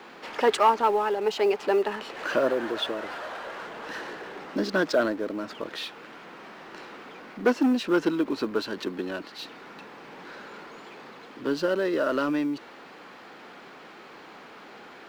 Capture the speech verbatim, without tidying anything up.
ከጨዋታ በኋላ መሸኘት ለምደሃል ካረ እንደሱ አረፍ ነጭናጫ ነገር ናስፋክሽ በትንሽ በትልቁ ተበሳጭብኛለች በዛ ላይ አላማዬ